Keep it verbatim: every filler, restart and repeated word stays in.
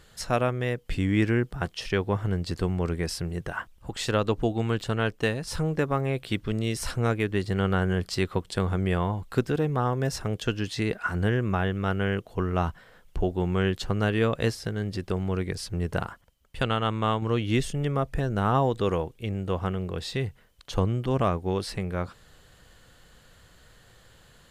사람의 비위를 맞추려고 하는지도 모르겠습니다. 혹시라도 복음을 전할 때 상대방의 기분이 상하게 되지는 않을지 걱정하며 그들의 마음에 상처 주지 않을 말만을 골라 복음을 전하려 애쓰는지도 모르겠습니다. 편안한 마음으로 예수님 앞에 나아오도록 인도하는 것이 전도라고 생각합니다.